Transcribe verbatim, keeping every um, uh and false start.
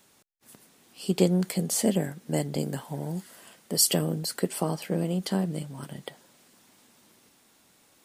He didn't consider mending the hole. The stones could fall through any time they wanted.